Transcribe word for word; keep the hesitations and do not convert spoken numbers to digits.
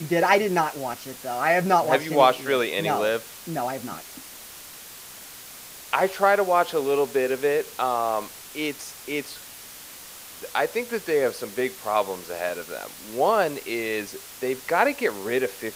You did. I did not watch it, though. I have not watched it. Have you watched really any no. Live? No, I have not. I try to watch a little bit of it. Um, it's it's. I think that they have some big problems ahead of them. One is they've got to get rid of fifty